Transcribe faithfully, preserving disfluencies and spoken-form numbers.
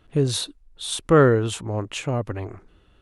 His spurs want sharpening.